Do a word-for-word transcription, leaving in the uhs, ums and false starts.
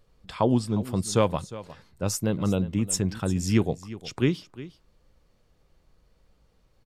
Tausenden von Servern. Das nennt man dann Dezentralisierung. Sprich,